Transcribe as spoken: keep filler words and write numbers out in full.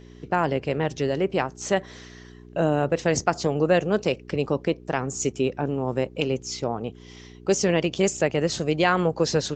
che emerge dalle piazze Uh, per fare spazio a un governo tecnico che transiti a nuove elezioni. Questa è una richiesta che adesso vediamo cosa succede.